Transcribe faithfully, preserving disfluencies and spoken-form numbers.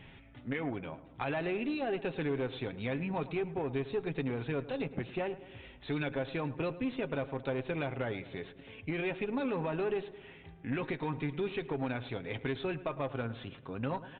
Me uno a la alegría de esta celebración y al mismo tiempo deseo que este aniversario tan especial sea una ocasión propicia para fortalecer las raíces y reafirmar los valores los que constituye como nación, expresó el Papa Francisco, ¿no?